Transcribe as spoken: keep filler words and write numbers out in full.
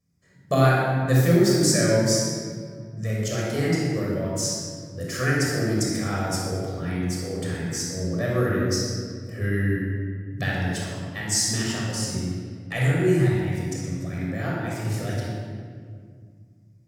But the films themselves, they're gigantic robots that transform into cars or planes or tanks or whatever it is who battle each other and smash up a city. I don't really have anything to complain about. I feel like